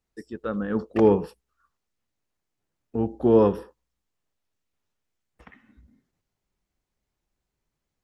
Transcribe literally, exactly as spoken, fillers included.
Aqui também, o Corvo. O Corvo.